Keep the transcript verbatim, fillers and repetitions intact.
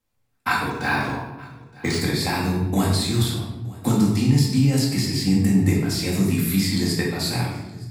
Agotado, estresado o ansioso. Cuando tienes días que se sienten demasiado difíciles de pasar.